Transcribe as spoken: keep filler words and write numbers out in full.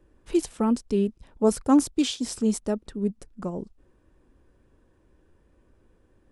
His front teeth was conspicuously studded with gold.